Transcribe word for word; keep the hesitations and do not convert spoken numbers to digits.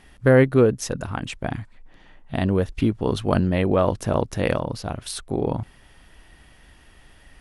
"Very good," said the hunchback, "and with pupils one may well tell tales out of school."